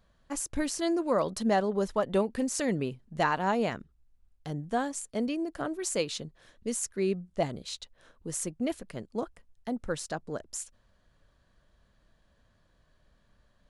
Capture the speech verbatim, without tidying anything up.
Last person in the world to meddle with what don't concern me, that I am." And thus, ending the conversation, Miss Greeb vanished, with significant look and pursed-up lips.